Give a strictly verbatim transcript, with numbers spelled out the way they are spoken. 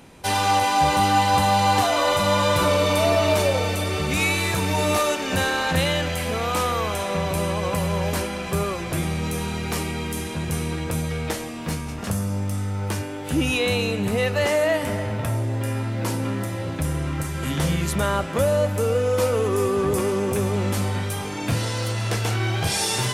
He ain't heavy, he's my brother.